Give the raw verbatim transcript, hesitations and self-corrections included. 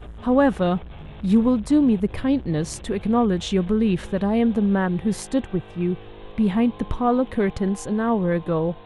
However, you will do me the kindness to acknowledge your belief that I am the man who stood with you behind the parlor curtains an hour ago.